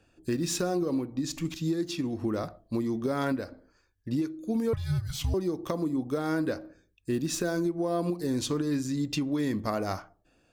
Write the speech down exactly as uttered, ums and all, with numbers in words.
erisangibwa mu disitulikiti y'e Kiruhura mu Uganda ly'ekkumiro ly'ebisolo lyokka mu Uganda erisangibwamu ensolo eziyitibwa empala.